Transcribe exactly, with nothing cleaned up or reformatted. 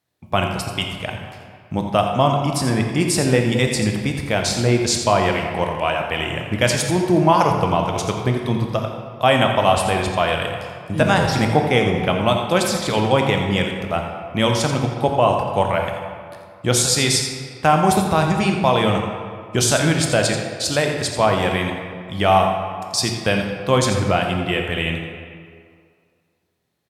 painettu sitä pitkään. Mutta mä oon itselleni, itselleni etsinyt pitkään Slay Spiren korvaajapeliä, mikä siis tuntuu mahdottomalta, koska kuitenkin tuntuu, että aina palaa Slay Spireen. Niin tämä hetkinen kokeilu, mikä mulla on toistaiseksi ollut oikein miellyttävä, niin on ollut semmoinen kuin Cobalt Core, jossa siis tää muistuttaa hyvin paljon, jos sä yhdistäisit Slay Spiren ja sitten toisen hyvän indie-pelin